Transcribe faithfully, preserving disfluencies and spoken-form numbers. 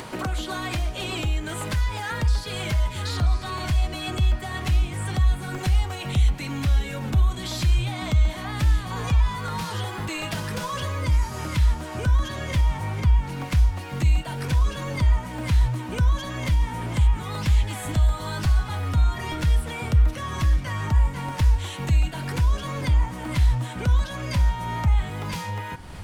Прошлое и настоящее шелковыми нитями связаны мы. Ты мое будущее. Мне нужен, ты так нужен мне, нужен мне. Ты так нужен мне, нужен мне. И снова на повторе мысли в голове. Ты так нужен мне, нужен мне.